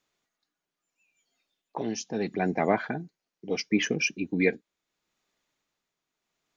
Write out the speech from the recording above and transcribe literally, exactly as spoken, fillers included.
Consta de planta baja, dos pisos y cubierta.